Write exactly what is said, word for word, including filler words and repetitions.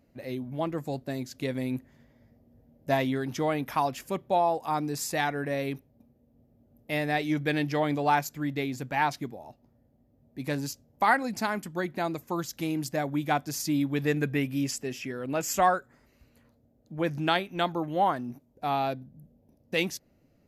a wonderful Thanksgiving, that you're enjoying college football on this Saturday, and that you've been enjoying the last three days of basketball. Because it's finally time to break down the first games that we got to see within the Big East this year. And let's start with night number one. Uh, thanks.